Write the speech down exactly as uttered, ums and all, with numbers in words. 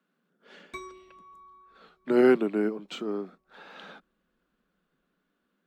Nee, nee, nee. Und äh,